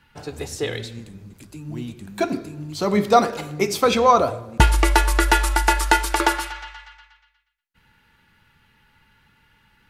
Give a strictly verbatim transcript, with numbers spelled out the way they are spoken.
of this series? We couldn't, so we've done it. It's feijoada.